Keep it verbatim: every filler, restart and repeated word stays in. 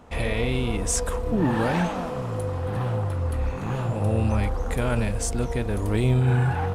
Hey, it's cool, right? Oh my goodness, look at the rim.